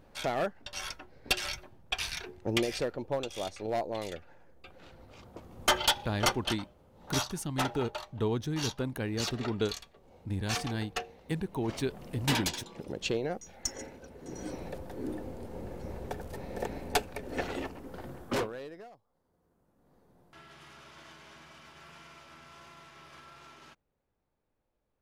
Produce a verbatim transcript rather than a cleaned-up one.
power and makes our components last a lot longer. Tyre പൊട്ടി കൃത്യസമയത്ത് ഡോജോയിൽ എത്താൻ കഴിയാത്തത് കൊണ്ട് നിരാശനായി എൻ്റെ കോച്ച് എന്നെ വിളിച്ചു. My chain up. We're ready to go.